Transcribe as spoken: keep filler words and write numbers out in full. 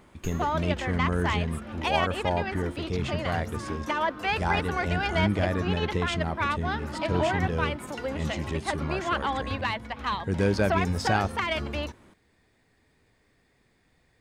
nature immersion, waterfall purification practices, guided and unguided meditation opportunities, Toshindo, and Jiu-Jitsu martial art training. For those of you in the South,